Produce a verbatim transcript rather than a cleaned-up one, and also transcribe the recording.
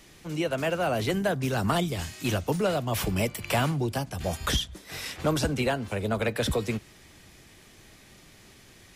Un dia de merda a la gent de Vilamalla i la Pobla de Mafumet que han votat a Vox. No em sentiran, perquè no crec que escoltin